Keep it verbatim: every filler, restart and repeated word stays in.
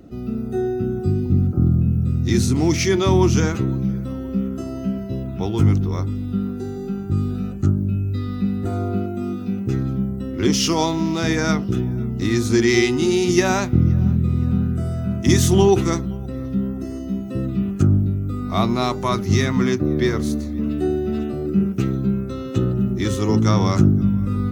измучена уже, полумертва, лишенная и зрения, и слуха. Она подъемлет перст из рукава.